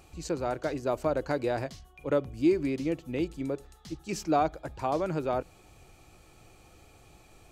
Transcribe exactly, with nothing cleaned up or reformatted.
इक्कीस हज़ार का इजाफा रखा गया है और अब ये वेरिएंट नई कीमत इक्कीस लाख अट्ठावन हज़ार